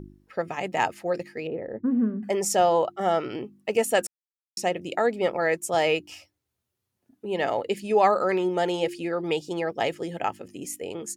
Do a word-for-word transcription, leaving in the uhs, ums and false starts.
provide that for the creator. Mm-hmm. And so um, I guess that's the side of the argument where it's like, you know, if you are earning money, if you're making your livelihood off of these things,